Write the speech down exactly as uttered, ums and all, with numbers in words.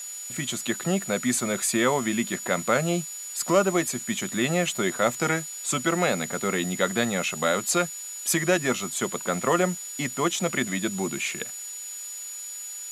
графических книг, написанных си и о великих компаний, складывается впечатление, что их авторы — супермены, которые никогда не ошибаются, всегда держат все под контролем и точно предвидят будущее.